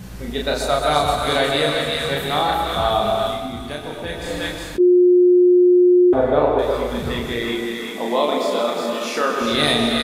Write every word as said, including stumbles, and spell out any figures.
We can get that stuff out, good idea. If not, um, you can use dental picks. Dental picks, you can take a, a welding stuff and just sharpen the end.